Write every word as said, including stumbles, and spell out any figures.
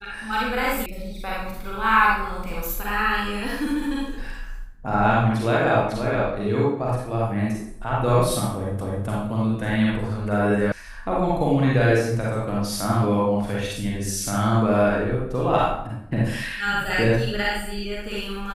Moro em Brasília, a gente vai muito pro lago, não temos praia. Ah, muito legal, muito legal. Eu, particularmente, adoro samba. Então, então quando tem a oportunidade de alguma comunidade assim, tá tocando samba, ou alguma festinha de samba, eu tô lá. Nossa, aqui em Brasília tem uma